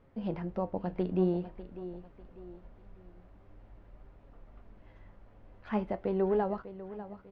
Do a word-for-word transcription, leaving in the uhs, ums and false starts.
เห็นทำตัวปกติดีใครจะไปรู้แล้วว่า